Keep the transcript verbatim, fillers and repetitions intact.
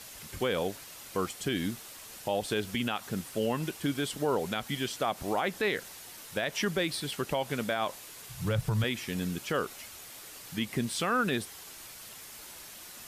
twelve, verse two, Paul says, be not conformed to this world. Now, if you just stop right there, that's your basis for talking about reformation in the church. The concern is